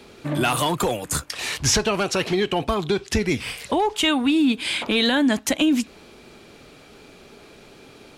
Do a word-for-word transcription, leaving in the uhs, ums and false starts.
La rencontre. dix-sept heures vingt-cinq minutes, on parle de télé. Oh que oui! Et là, notre invité